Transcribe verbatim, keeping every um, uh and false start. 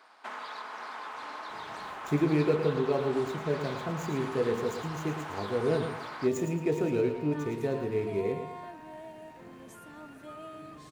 지금 읽었던 누가복음 십팔 장 삼십일 절에서 삼십사 절은 예수님께서 열두 제자들에게